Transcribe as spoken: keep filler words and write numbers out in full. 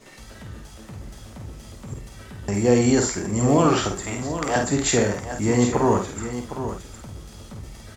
Я если не можешь ответить, не отвечай, я не против.